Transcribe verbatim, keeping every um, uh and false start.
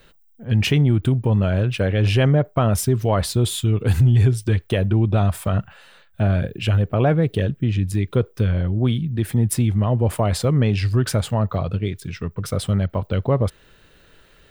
une chaîne YouTube pour Noël. J'aurais jamais pensé voir ça sur une liste de cadeaux d'enfants. Euh, j'en ai parlé avec elle, puis j'ai dit, écoute, euh, oui, définitivement, on va faire ça, mais je veux que ça soit encadré. Je ne veux pas que ça soit n'importe quoi, parce que